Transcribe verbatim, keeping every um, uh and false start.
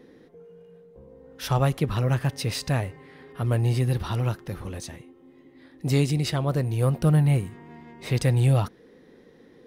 সবাইকে ভালো রাখার চেষ্টায় আমরা নিজেদের ভালো রাখতে ভুলে যাই। যে জিনিস আমাদের নিয়ন্ত্রণে নেই সেটা নিয়েও